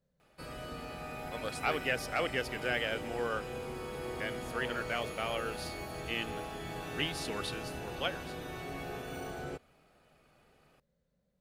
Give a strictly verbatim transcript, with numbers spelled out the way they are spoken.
Unless I would guess I would guess Gonzaga has more than three hundred thousand dollars in resources for players.